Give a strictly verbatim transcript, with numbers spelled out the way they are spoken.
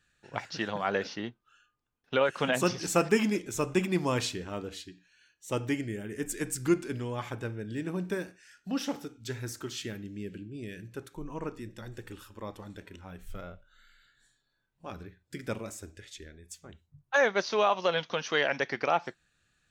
واحكي لهم على شيء لو يكون عندي صد... صدقني صدقني ماشي هذا الشيء صدقني يعني it's it's good إنه واحد من لأنه أنت مو شرط تجهز كل شيء يعني مية بالمية أنت تكون already أنت عندك الخبرات وعندك الهاي ف ما أدري تقدر رأسا تحكي يعني it's fine. أي بس هو أفضل إن تكون شوية عندك جرافيك